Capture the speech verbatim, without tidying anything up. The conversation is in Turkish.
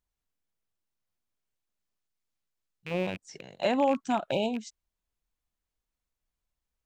Evet, ev orta ev